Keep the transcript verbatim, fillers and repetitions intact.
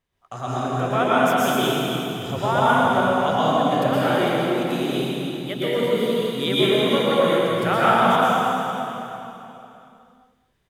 अहं कृतवान् अस्मि भवान् अहं न जानामि इति यतोहि एवमेव वयं जानीमः।